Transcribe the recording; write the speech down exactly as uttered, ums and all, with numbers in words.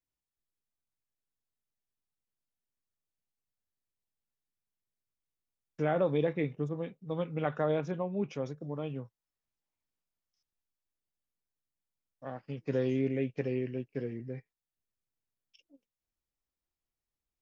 Claro, mira que incluso me, no me, me la acabé hace no mucho, hace como un año. Ah, increíble, increíble, increíble.